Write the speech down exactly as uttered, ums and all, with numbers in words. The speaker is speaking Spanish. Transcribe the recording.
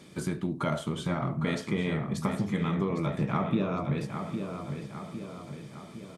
desde tu caso? O sea, ¿ves que está funcionando la terapia? ¿Ves,